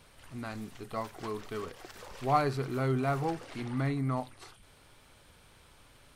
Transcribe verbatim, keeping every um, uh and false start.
and then the dog will do it. Why is it low level? He may not